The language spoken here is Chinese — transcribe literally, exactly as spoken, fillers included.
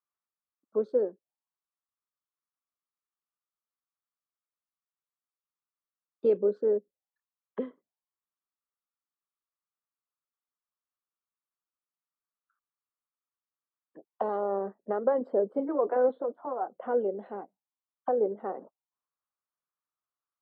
不是。也不是。呃，南半球，其实我刚刚说错了，它临海它临海。